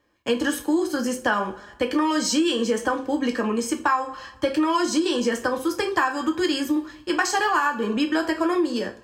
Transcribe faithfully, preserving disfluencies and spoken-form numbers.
Entre os cursos estão Tecnologia em Gestão Pública Municipal, Tecnologia em Gestão Sustentável do Turismo e Bacharelado em Biblioteconomia.